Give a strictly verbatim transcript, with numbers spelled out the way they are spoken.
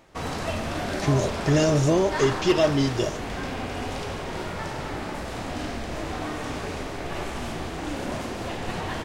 Pour plein vent et pyramide.